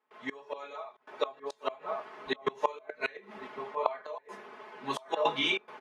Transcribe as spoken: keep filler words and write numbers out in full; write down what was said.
Eufaula comes from the Eufaula tribe, part of Muskogee